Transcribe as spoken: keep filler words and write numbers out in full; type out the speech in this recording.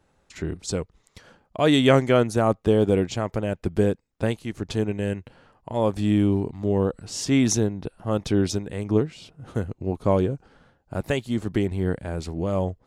True. So all you young guns out there that are chomping at the bit, thank you for tuning in. All of you more seasoned hunters and anglers, we'll call you, uh, thank you for being here as well.